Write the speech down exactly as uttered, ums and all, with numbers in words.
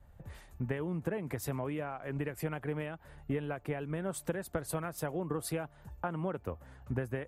de un tren que se movía en dirección a Crimea y en la que al menos tres personas, según Rusia, han muerto desde